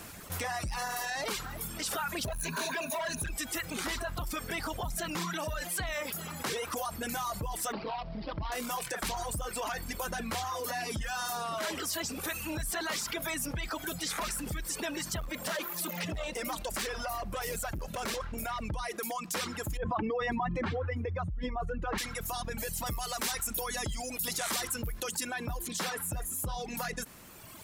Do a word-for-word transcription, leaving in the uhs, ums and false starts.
Geil, ey. Ich frag mich, was die Kugeln wollen. Sind die Titten filtert, doch für Beko braucht's ein Nudelholz, ey. Beko hat ne Narbe auf seinem Kopf, ich hab einen auf der Faust, also halt lieber dein Maul, ey, ja. Angriffsflächen finden ist ja leicht gewesen. Beko blutig wachsen, fühlt sich nämlich ja wie Teig zu kneten. Ihr macht doch Killer, aber ihr seid nur Paluten, haben beide Monte im Gefühl, war nur ihr meint den Bowling, Digga, Streamer sind halt in Gefahr. Wenn wir zweimal am Mic sind, euer jugendlicher Leichtsinn bringt euch in einen Haufen Scheiß, das ist Augenweide.